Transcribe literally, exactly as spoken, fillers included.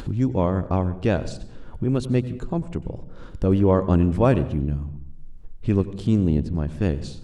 You are our guest. We must make you comfortable, though you are uninvited, you know. He looked keenly into my face.